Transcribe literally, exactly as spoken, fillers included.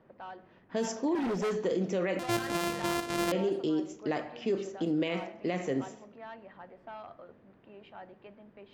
Her school uses the interactive learning aids like cubes in math lessons.